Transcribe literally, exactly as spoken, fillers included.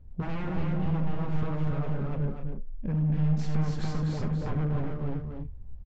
And men spoke somewhat bitterly,